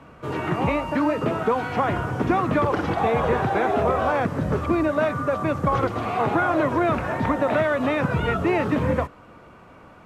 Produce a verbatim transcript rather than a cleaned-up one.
You can't do it, don't try it. JoJo saved his best for last. Between the legs of that Vince Carter, around the rim with the Larry Nance, and then just with the